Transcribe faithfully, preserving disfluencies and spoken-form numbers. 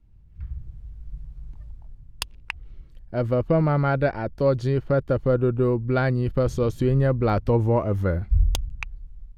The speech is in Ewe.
Eve ƒe mama ɖe atɔdzi ƒe teƒeɖoɖo blanyi ƒe sɔsɔe nye blatɔ vɔ eve.